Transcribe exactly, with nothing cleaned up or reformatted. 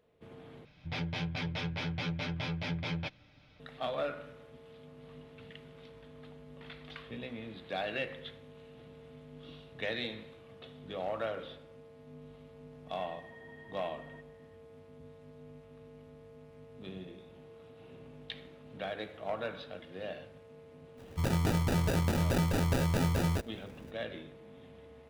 Our feeling is direct, carrying the orders of God. The direct orders are there. We have to carry